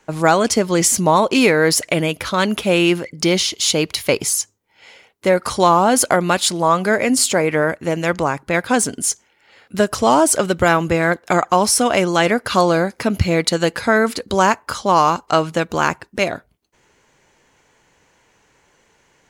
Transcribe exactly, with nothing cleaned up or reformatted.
of relatively small ears and a concave dish-shaped face. Their claws are much longer and straighter than their black bear cousins. The claws of the brown bear are also a lighter color compared to the curved black claw of the black bear.